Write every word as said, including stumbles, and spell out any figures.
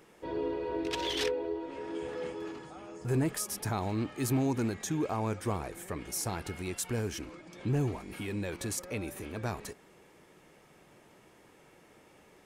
The next town is more than a two-hour drive from the site of the explosion. No one here noticed anything about it.